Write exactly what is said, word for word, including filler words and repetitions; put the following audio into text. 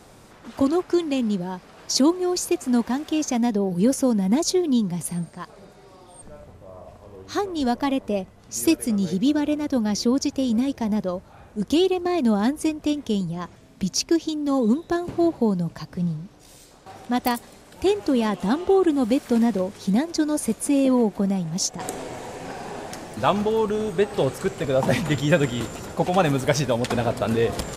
この訓練には商業施設の関係者などおよそななじゅうにんが参加。班に分かれて施設にひび割れなどが生じていないかなど受け入れ前の安全点検や備蓄品の運搬方法の確認、またテントや段ボールのベッドなど避難所の設営を行いました。段ボールベッドを作ってくださいって聞いたとき、ここまで難しいとは思ってなかったんで、